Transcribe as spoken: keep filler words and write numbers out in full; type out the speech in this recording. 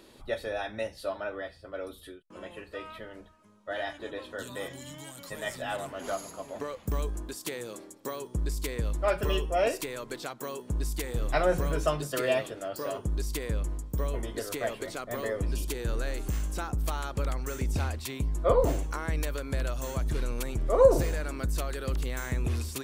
yesterday that I missed, so I'm gonna react to some of those too. So make sure to stay tuned right after this first bit. The next hour, I'm gonna drop a couple. Broke, broke the scale, broke the scale. Go on to me, right? Scale, bitch, I broke the scale. I don't listen to the song, just the reaction though, so. The scale, broke the scale, bitch, I broke the scale. Hey, top five, but I'm really top G. Oh. I ain't never met a hoe I couldn't link. Ooh. Say that I'm a target, okay, I ain't losing sleep.